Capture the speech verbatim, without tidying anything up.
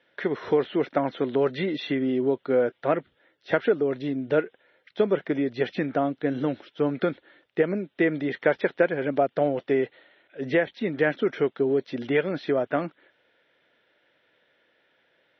Kib Horsur Tangsu Lorji Shivi Wok Tarp, Chapsha Lorji Ndar, Zomberkili Jerchin Tank and Long Zomton, Temen Tem di Karchaktar Rembaton te Jeffchin Jansu Chok, which Liran Siwatang.